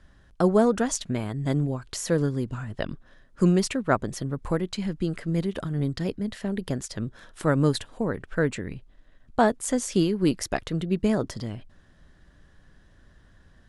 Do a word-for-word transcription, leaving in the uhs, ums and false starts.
A well-dressed man then walked surlily by them, whom Mister Robinson reported to have been committed on an indictment found against him for a most horrid perjury. But, says he, we expect him to be bailed today.